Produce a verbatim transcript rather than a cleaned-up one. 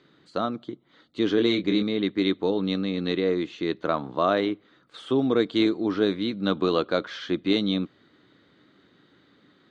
санки, тяжелее гремели переполненные ныряющие трамваи, в сумраке уже видно было, как с шипением